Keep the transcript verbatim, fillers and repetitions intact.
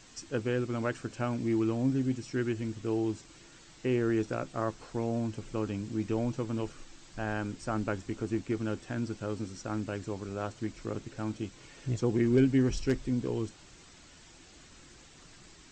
available in Wexford Town, we will only be distributing to those areas that are prone to flooding. We don't have enough um, sandbags because we've given out tens of thousands of sandbags over the last week throughout the county. Yeah. So we will be restricting those